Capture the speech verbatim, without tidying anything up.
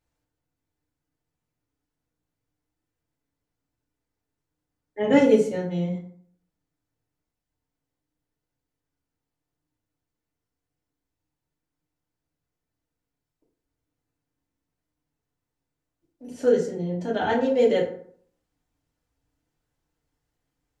長いですよね。そうですね。ただアニメで